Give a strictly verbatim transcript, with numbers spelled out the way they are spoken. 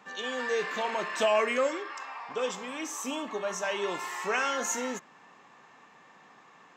In the Comatorium dois mil e cinco vai sair o Francis